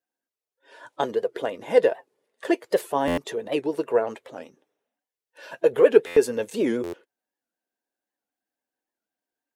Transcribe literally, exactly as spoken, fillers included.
Under the plane header, click Define to enable the ground plane. A grid appears in the view